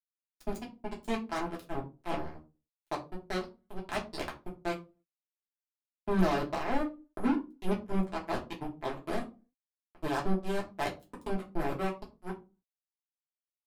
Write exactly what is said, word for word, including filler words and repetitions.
Neubau und in unserer heutigen Folge werden wir bei Zukunft Neubau